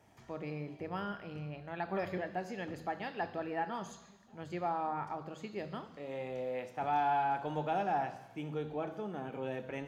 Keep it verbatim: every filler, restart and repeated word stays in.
por el tema, eh, no el acuerdo de Gibraltar, sino el español. La actualidad nos, nos lleva a otros sitios, ¿no? Eh, estaba convocada a las cinco y cuarto una rueda de prensa